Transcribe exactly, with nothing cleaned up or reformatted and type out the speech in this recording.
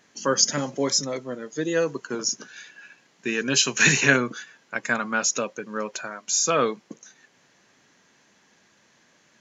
first time voicing over in a video because the initial video I kind of messed up in real time. So